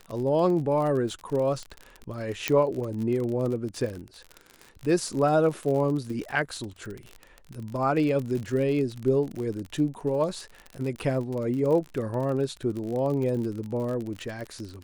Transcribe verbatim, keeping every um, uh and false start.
A long bar is crossed by a short one near one of its ends. This latter forms the axle tree. The body of the dray is built where the two cross, and the cattle are yoked or harnessed to the long end of the bar, which acts as a